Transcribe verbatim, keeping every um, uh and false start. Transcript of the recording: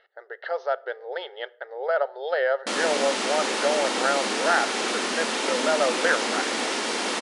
And because I'd been lenient and let him live, here was one going round rats with Mister Lello Learback.